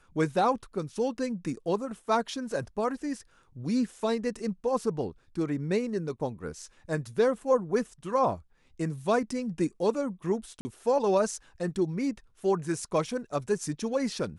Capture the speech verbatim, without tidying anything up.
Without consulting the other factions and parties, we find it impossible to remain in the Congress and therefore withdraw, inviting the other groups to follow us and to meet for discussion of the situation.